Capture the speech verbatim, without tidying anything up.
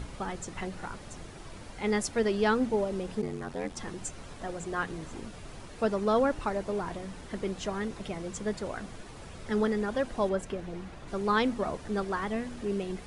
applied to Pencroft. And as for the young boy making another attempt, that was not easy, for the lower part of the ladder had been drawn again into the door, and when another pull was given, the line broke and the ladder remained